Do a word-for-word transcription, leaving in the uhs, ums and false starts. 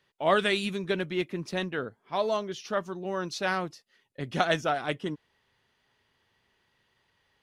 Are they even going to be a contender? How long is Trevor Lawrence out? And guys, I, I can